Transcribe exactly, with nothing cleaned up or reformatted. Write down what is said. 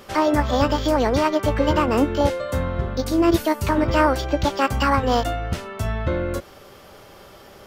愛の部屋で詩を読み上げてくれだなんて。いきなりちょっと無茶を押し付けちゃったわね。